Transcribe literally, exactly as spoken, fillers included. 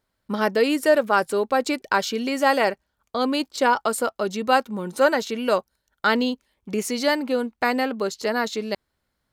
म्हादयी जर वाचोवपाचीच आशिल्ली जाल्यार अमीत शहा असो अजिबात म्हणचो नाशिल्लो आनी डिसिजन घेवन पॅनल बसचें नाशिल्लें.